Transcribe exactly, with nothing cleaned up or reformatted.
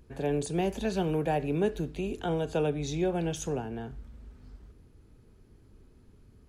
Transmetre's en l'horari matutí en la televisió veneçolana.